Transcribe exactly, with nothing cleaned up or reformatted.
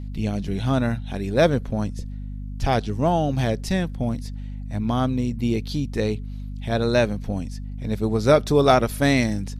DeAndre Hunter had eleven points. Ty Jerome had ten points. And Mamdi Diakite had eleven points. And if it was up to a lot of fans,